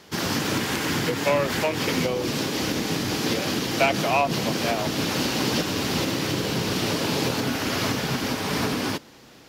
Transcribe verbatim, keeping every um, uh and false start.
As far as function goes, yeah, back to optimum now.